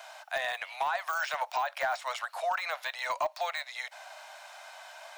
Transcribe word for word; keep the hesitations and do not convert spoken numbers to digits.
And my version of a podcast was recording a video, uploading to YouTube.